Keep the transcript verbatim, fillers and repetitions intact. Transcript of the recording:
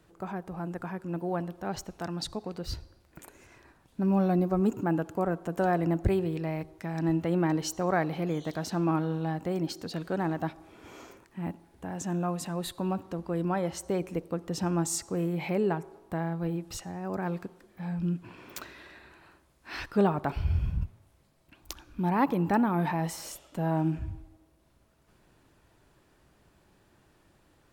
kahe tuhande kahekümne kuuendat aastat Armas kogudus. No mul on juba mitmendat korda tõeline privileeg nende imeliste orelihelidega samal teenistusel kõneleda. Et see on lausa uskumatu, kui majesteetlikult ja samas kui hellalt võib see orel kõlada. Ma räägin täna ühest